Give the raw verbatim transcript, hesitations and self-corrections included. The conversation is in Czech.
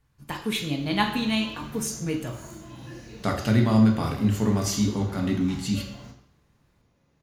Tak už mě nenapínej a pust mi to. Tak tady máme pár informací o kandidujících